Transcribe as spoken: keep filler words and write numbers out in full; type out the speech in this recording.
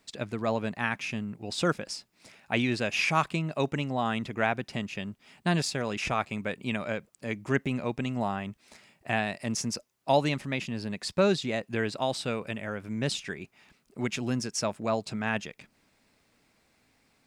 of the relevant action will surface. I use a shocking opening line to grab attention, not necessarily shocking, but you know, a, a gripping opening line. Uh, and since all the information isn't exposed yet, there is also an air of mystery, which lends itself well to magic.